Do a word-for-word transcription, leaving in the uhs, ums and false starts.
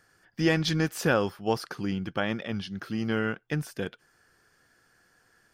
The engine itself was cleaned by an engine cleaner instead.